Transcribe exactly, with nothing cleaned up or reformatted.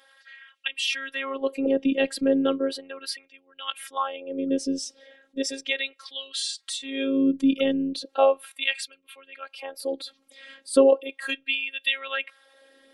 I'm sure they were looking at the X-Men numbers and noticing they were not flying. I mean, this is this is getting close to the end of the X-Men before they got cancelled. So it could be that they were like,